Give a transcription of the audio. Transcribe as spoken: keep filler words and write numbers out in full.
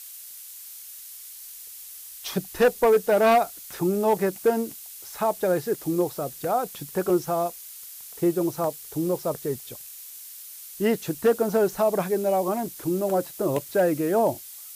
주택법에 따라 등록했던 사업자가 있어요. 등록사업자, 주택건사업, 대종사업, 등록사업자 있죠. 이 주택건설 사업을 하겠다라고 하는 등록 마쳤던 업자에게요,